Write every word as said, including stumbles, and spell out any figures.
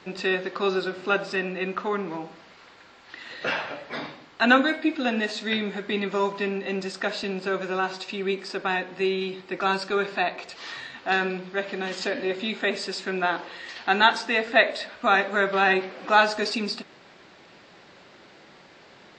into the causes of floods in, in Cornwall. A number of people in this room have been involved in, in discussions over the last few weeks about the, the Glasgow effect. Um, recognise certainly a few faces from that. And that's the effect by, whereby Glasgow seems to